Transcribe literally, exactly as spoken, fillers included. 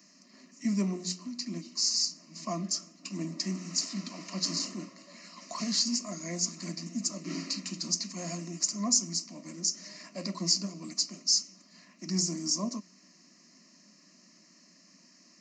If the municipality lacks funds to maintain its fleet or purchase fuel, questions arise regarding its ability to justify hiring external service providers at a considerable expense. It is the result of